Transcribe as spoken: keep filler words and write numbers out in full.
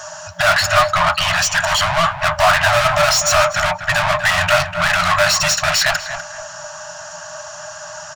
Peaksid hakkama kiiresti kusuma ja paari nädala pärast saate noppida oma peenralt või rõdukastist värskelt.